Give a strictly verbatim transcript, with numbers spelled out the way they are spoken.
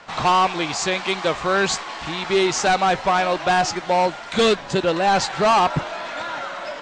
calmly sinking the first P B A semifinal basketball, good to the last drop.